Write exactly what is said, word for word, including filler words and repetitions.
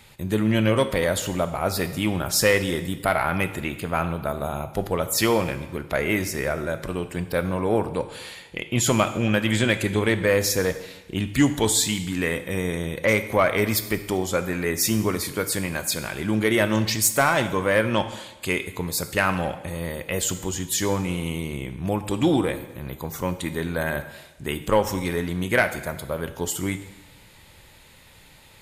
dell'Unione Europea sulla base di una serie di parametri che vanno dalla popolazione di quel paese al prodotto interno lordo, insomma una divisione che dovrebbe essere il più possibile eh, equa e rispettosa delle singole situazioni nazionali. L'Ungheria non ci sta, il governo che come sappiamo eh, è su posizioni molto dure nei confronti del, dei profughi e degli immigrati, tanto da aver costruito